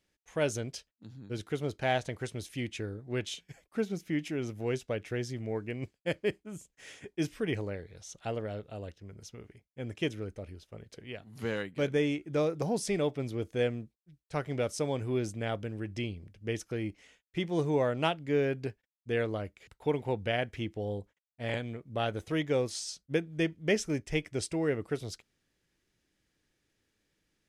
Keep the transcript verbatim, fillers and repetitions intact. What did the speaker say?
present. Mm-hmm. There's Christmas past and Christmas future, which Christmas future is voiced by Tracy Morgan. is is pretty hilarious. I, I liked him in this movie, and the kids really thought he was funny too. Yeah, very good. But they the the whole scene opens with them talking about someone who has now been redeemed. Basically, people who are not good, they're like quote unquote bad people, and by the three ghosts, they basically take the story of A Christmas